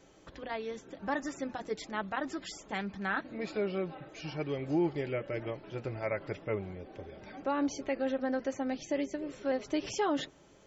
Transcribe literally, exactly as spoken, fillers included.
która jest bardzo sympatyczna, bardzo przystępna. Myślę, że przyszedłem głównie dlatego, że ten charakter w pełni mi odpowiada. Bałam się tego, że będą te same historie co w, w tej książce.